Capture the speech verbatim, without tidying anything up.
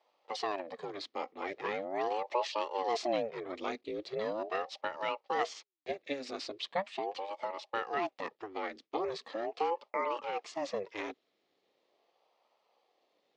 Beside of Dakota Spotlight, I really appreciate you listening and would like you to know about Spotlight Plus. It is a subscription to Dakota Spotlight that provides bonus content, early access, and ad